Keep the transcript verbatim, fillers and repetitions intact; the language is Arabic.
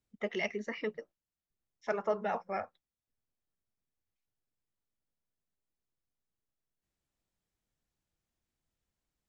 تاكلي اكل صحي وكده، سلطات بقى وحوارات.